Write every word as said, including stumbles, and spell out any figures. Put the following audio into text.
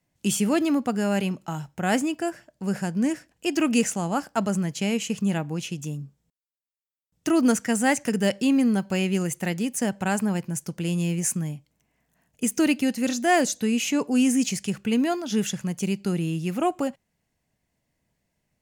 И сегодня мы поговорим о праздниках, выходных и других словах, обозначающих нерабочий день. Трудно сказать, когда именно появилась традиция праздновать наступление весны. Историки утверждают, что еще у языческих племен, живших на территории Европы,